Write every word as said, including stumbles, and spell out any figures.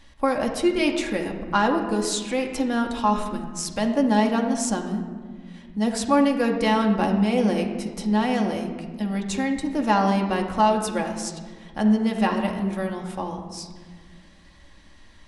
For a two-day trip, I would go straight to Mount Hoffman, spend the night on the summit, next morning go down by May Lake to Tenaya Lake, and return to the valley by Clouds Rest and the Nevada and Vernal Falls.